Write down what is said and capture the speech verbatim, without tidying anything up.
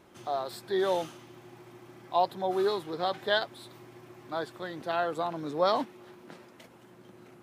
uh, steel Ultima wheels with hubcaps. Nice clean tires on them as well.